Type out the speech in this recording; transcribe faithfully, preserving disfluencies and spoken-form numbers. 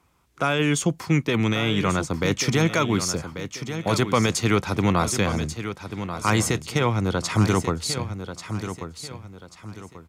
딸 소풍 때문에 딸 일어나서 메추리알 까고 있어요. 메추리알 어젯밤에 있어요. 재료 다듬어 놨어야 하는 아이셋 케어하느라 잠들어 버렸어요.